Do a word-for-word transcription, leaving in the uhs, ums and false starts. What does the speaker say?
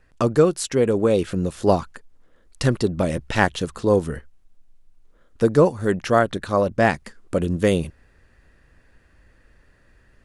A goat strayed away from the flock, tempted by a patch of clover. The goat herd tried to call it back, but in vain.